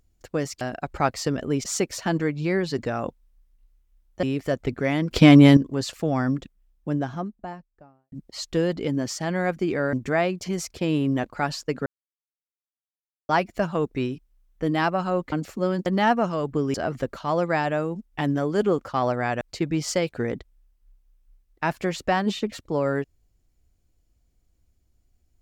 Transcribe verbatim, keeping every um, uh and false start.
was uh, approximately six hundred years ago. They believe that the Grand Canyon was formed when the humpback god stood in the center of the earth and dragged his cane across the ground. Like the Hopi, the Navajo confluence, the Navajo believes of the Colorado and the Little Colorado to be sacred. After Spanish explorers